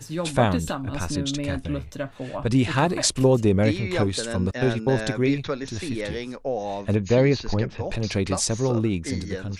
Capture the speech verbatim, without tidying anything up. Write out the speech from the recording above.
found a passage to Cathay, but he had explored the American coast from the thirty-fourth degree to the fiftieth, and at various points had penetrated several leagues into the country.